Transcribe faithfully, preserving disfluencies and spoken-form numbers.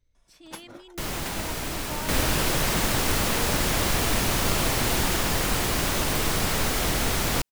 छे म्हीने